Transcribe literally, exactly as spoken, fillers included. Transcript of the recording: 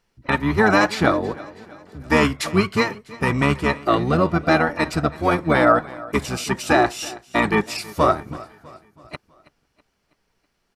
And if you hear that show, they tweak it, they make it a little bit better, and to the point where it's a success and it's fun.